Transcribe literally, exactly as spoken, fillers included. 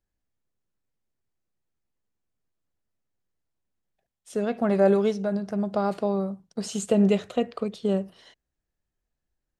C'est vrai qu'on les valorise, bah, notamment par rapport au au système des retraites quoi qui est